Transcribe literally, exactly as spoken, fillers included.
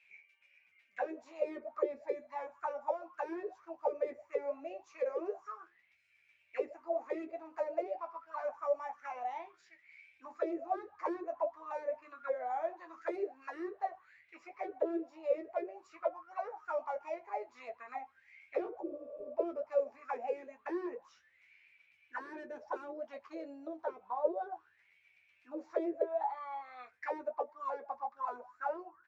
Dá dinheiro para conhecer Deus, fala vontade com comercial mentiroso. Esse governo que não tem nem a população mais carente, não fez uma casa popular aqui no Uberlândia, não fez nada e fica dando dinheiro para mentir para a população, para quem acredita, né? Eu, como bobo que eu vivo a realidade, na área da saúde aqui não tá boa, não fez a, a casa popular para a população,